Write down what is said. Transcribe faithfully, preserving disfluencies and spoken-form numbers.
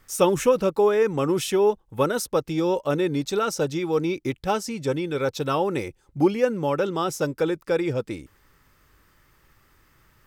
સંશોધકોએ મનુષ્યો, વનસ્પતિઓ અને નીચલા સજીવોની ઈઠ્ઠાસી જનીન રચનાઓને બુલિયન મૉડલમાં સંકલિત કરી હતી.